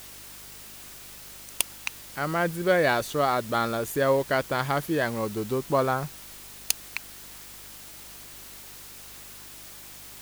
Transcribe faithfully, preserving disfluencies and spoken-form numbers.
Ame di be yeasrɔ̃ agbalẽ siawo katã hafi yeaŋlɔ dodokpɔ la.